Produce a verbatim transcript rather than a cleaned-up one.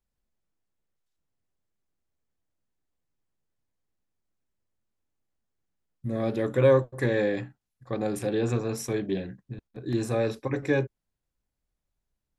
No, yo creo que con el Series S estoy bien. ¿Y sabes por qué?